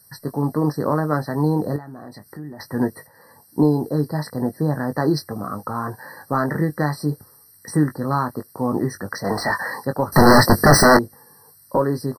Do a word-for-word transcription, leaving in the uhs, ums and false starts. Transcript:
kun tunsi olevansa niin elämäänsä kyllästynyt, niin ei käskenyt vieraita istumaankaan, vaan rykäsi, sylki laatikkoon ysköksensä ja kohteliaasti kysyi, olisiko